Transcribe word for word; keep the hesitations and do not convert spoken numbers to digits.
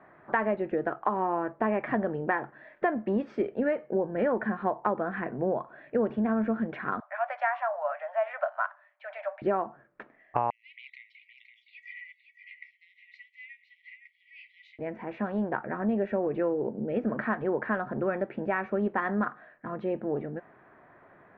大概就觉得哦，大概看个明白了。但比起，因为我没有看好奥本海默，因为我听他们说很长，然后再加上我人在日本嘛，就这种比较啊时间才上映的，然后那个时候我就没怎么看，因为我看了很多人的评价说一般嘛，然后这一部我就没有。